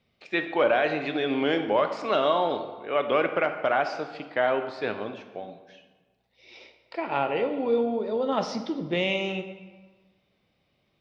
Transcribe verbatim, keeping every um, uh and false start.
Que teve coragem de ir no meu inbox? Não, eu adoro ir pra praça ficar observando os pombos. Cara, eu, eu, eu nasci tudo bem.